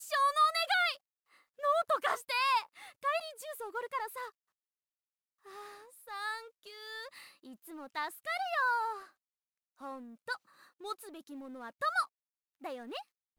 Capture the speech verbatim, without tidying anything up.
一生のお願い、ノート貸して。帰りジュースおごるからさ。あー、サンキュー、いつも助かるよ。ほんと持つべきものは友だよね。